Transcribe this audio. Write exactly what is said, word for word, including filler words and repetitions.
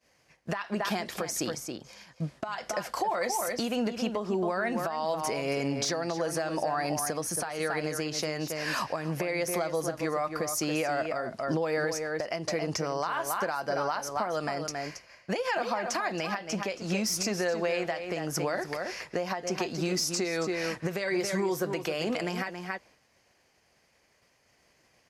That we, that can't, we can't foresee. foresee. But, but of, course, of course, even the even people, the people who were involved, involved in journalism, journalism or in or civil society, society organizations, organizations or in various, various levels, levels of bureaucracy, of bureaucracy or, or, or lawyers, lawyers that entered that into the last Strada, the last, the last parliament, parliament, they had a hard time. They had to get used to the way that things work. They had to get used to the various rules of the game, and they had